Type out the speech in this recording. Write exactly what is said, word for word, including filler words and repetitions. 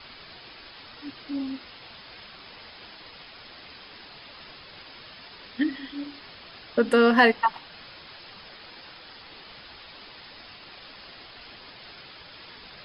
वो तो हर